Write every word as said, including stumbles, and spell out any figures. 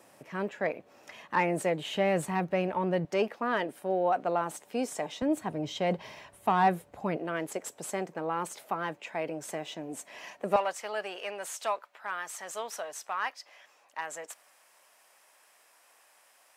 the country. A N Z shares have been on the decline for the last few sessions, having shed five point nine six percent in the last five trading sessions. The volatility in the stock price has also spiked as it's